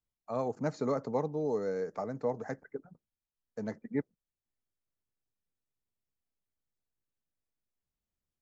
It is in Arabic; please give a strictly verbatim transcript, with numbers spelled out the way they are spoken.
اه، وفي نفس الوقت برضو آه، اتعلمت برضو حته كده، انك تجيب.